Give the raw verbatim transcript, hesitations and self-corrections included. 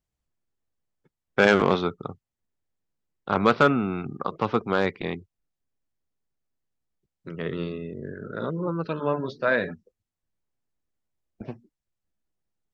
فاهم قصدك اه. عامة اتفق معاك يعني. يعني عامة الله المستعان.